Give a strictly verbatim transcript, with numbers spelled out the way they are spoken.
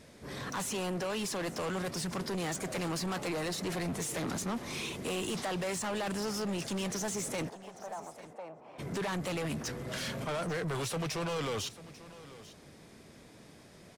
haciendo y sobre todo los retos y oportunidades que tenemos en materia de los diferentes temas, ¿no? Eh, y tal vez hablar de esos dos mil quinientos asistentes durante el evento. Ahora, me, me gusta mucho uno de los